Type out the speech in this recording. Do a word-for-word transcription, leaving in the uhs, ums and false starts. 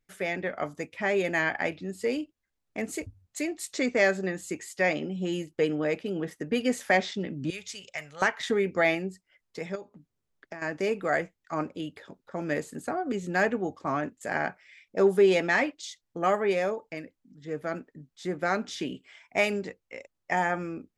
founder of the K N R agency, and si- since two thousand sixteen, he's been working with the biggest fashion, beauty and luxury brands to help uh, their growth on e-commerce. And some of his notable clients are L V M H, L'Oreal and Givenchy. And um,